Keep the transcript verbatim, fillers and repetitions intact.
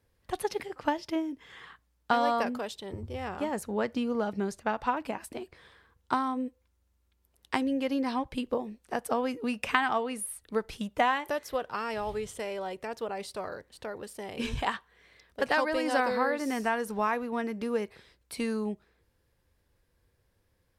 That's such a good question. I um, like that question. Yeah. Yes. What do you love most about podcasting? Um, I mean, getting to help people. That's always, we kind of always repeat that. That's what I always say. Like, that's what I start, start with saying. Yeah. Like, but that really is others. Our heart in it. That is why we want to do it, to